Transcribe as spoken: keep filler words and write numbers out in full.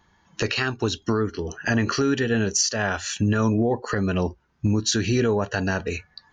The camp was brutal and included in its staff known war criminal Mutsuhiro Watanabe.